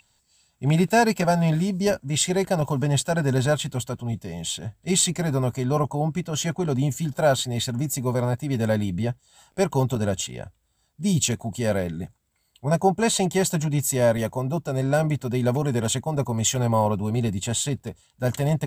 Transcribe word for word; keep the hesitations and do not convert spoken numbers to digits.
I militari che vanno in Libia vi si recano col benestare dell'esercito statunitense. Essi credono che il loro compito sia quello di infiltrarsi nei servizi governativi della Libia per conto della C I A. Dice Cucchiarelli: una complessa inchiesta giudiziaria condotta nell'ambito dei lavori della seconda commissione Moro duemiladiciassette dal tenente